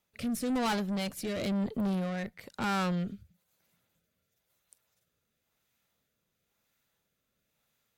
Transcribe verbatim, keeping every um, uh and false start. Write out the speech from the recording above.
consume a lot of Knicks. You're in New York. Um,